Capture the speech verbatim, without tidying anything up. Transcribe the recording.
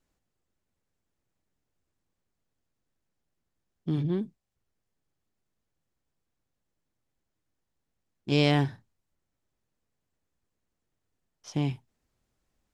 Uhum. É, sim.